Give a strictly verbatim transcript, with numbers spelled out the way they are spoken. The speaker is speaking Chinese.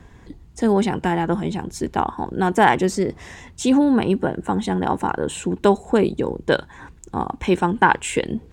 这个我想大家都很想知道哈。那再来就是几乎每一本芳香疗法的书都会有的呃配方大全，